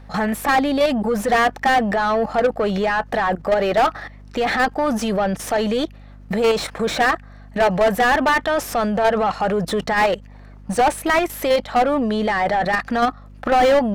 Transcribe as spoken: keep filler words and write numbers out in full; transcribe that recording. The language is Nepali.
भन्सालीले गुजरातका गाउँहरूको यात्रा गरेर त्यहाँको जीवनशैली, वेशभूषा र बजारबाट सन्दर्भहरू जुटाए, जसलाई सेटहरू मिलाएर राख्न प्रयोग